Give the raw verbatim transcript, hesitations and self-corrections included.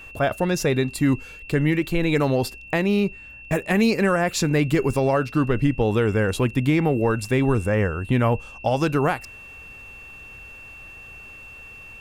platform they say into communicating in almost any at any interaction they get with a large group of people. They're there. So like the Game Awards, they were there, you know, all the directs.